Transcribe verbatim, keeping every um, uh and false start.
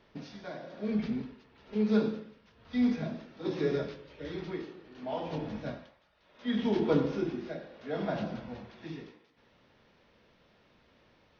期待公平、公正、精彩、和谐的全运会羽毛球比赛，预祝本次比赛圆满成功。谢谢。